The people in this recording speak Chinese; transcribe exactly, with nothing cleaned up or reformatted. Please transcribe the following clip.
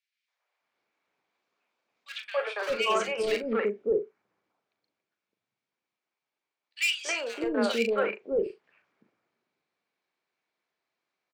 或者说另一个罪，另一个罪，